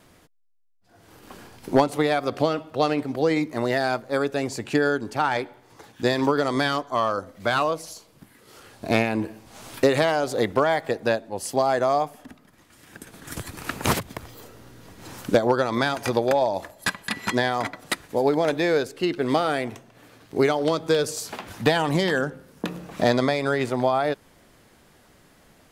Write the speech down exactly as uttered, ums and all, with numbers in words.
Once we have the plumbing complete and we have everything secured and tight, then we're going to mount our ballast, and it has a bracket that will slide off that we're going to mount to the wall. Now, what we want to do is keep in mind we don't want this down here, and the main reason why